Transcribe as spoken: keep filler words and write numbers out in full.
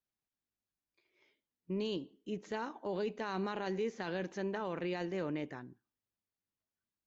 Ni hitza hogeita hamar aldiz agertzen da orrialde honetan.